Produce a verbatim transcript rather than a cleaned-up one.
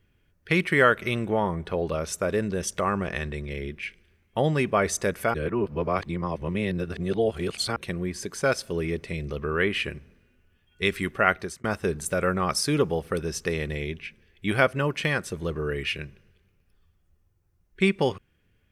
Patriarch Yin Guang told us that in this Dharma ending age, only by steadfast can we successfully attain liberation. If you practice methods that are not suitable for this day and age, you have no chance of liberation. People